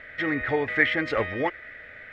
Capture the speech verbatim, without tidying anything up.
coefficients of one